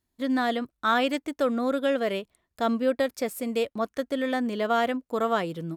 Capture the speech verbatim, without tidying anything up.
എന്നിരുന്നാലും, ആയിരത്തിതൊണ്ണൂറുകൾ വരെ കമ്പ്യൂട്ടർ ചെസ്സിന്റെ മൊത്തത്തിലുള്ള നിലവാരം കുറവായിരുന്നു.